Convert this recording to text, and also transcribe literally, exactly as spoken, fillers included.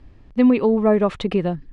Then we all rode off together.